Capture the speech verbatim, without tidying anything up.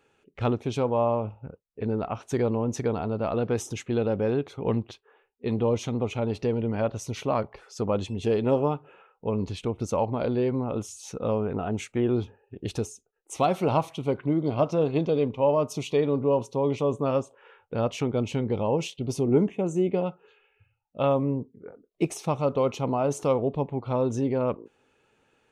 Kalle Fischer war in den achtziger, neunzigern einer der allerbesten Spieler der Welt und in Deutschland wahrscheinlich der mit dem härtesten Schlag, soweit ich mich erinnere. Und ich durfte es auch mal erleben, als äh, in einem Spiel ich das zweifelhafte Vergnügen hatte, hinter dem Torwart zu stehen und du aufs Tor geschossen hast. Der hat schon ganz schön gerauscht. Du bist Olympiasieger, ähm, x-facher deutscher Meister, Europapokalsieger.